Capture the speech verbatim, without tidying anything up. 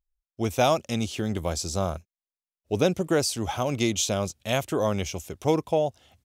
without any hearing devices on. We'll then progress through how Engage sounds after our initial fit protocol